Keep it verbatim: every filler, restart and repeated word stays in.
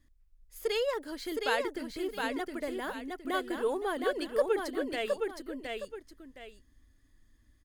శ్రేయా ఘోషల్ పాడుతుంటే విన్నప్పుడల్లా నాకు రోమాలు నిక్కపొడుచుకుంటాయి.